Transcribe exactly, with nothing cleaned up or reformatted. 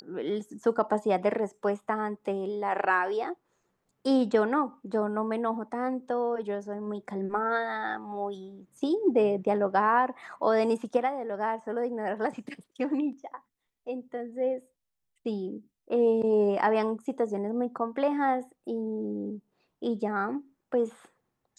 el- su capacidad de respuesta ante la rabia. Y yo no, yo no me enojo tanto, yo soy muy calmada, muy, sí, de dialogar o de ni siquiera dialogar, solo de ignorar la situación y ya. Entonces, sí, eh, habían situaciones muy complejas y, y ya, pues